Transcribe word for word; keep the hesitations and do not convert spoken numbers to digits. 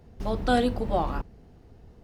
โปสเตอร์ที่กูบอกอะ